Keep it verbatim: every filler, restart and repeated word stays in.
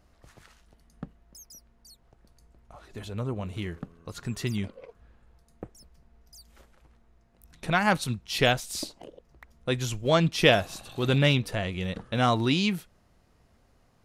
Okay, there's another one here. Let's continue. Can I have some chests? Like just one chest with a name tag in it, and I'll leave?